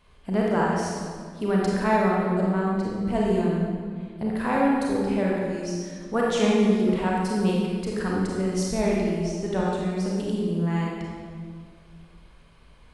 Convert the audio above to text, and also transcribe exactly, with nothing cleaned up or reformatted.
And at last he went to Chiron on the mountain Pelion, and Chiron told Heracles what journey he would have to make to come to the Hesperides, the daughters of the Evening Land.